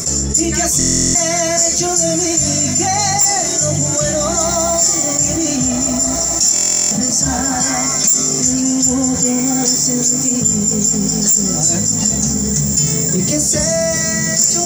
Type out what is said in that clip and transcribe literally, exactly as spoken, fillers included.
¿Y qué has hecho de mí que no puedo vivir? Pensar en no poder sentir. ¿Y qué has hecho?